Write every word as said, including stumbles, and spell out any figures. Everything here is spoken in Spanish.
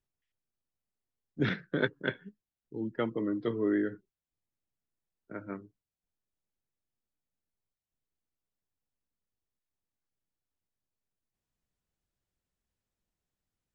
Un campamento judío. Ajá.